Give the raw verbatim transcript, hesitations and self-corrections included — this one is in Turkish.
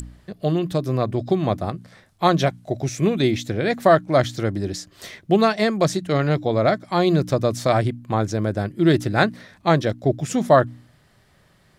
onun tadına dokunmadan ancak kokusunu değiştirerek farklılaştırabiliriz. Buna en basit örnek olarak aynı tada sahip malzemeden üretilen ancak kokusu farklı